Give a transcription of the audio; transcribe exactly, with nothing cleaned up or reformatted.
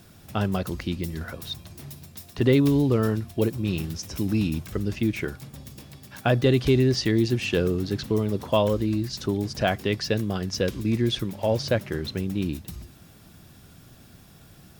I'm Michael Keegan, your host. Today we will learn what it means to lead from the future. I've dedicated a series of shows exploring the qualities, tools, tactics, and mindset leaders from all sectors may need.